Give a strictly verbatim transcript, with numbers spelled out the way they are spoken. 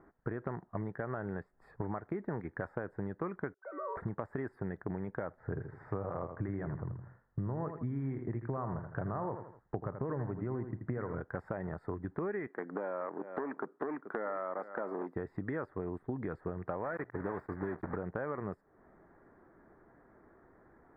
При этом омниканальность в маркетинге касается не только непосредственной коммуникации с клиентом, но и рекламных каналов, по которым вы делаете первое касание с аудиторией, когда вы только-только рассказываете о себе, о своей услуге, о своем товаре, когда вы создаете бренд awareness.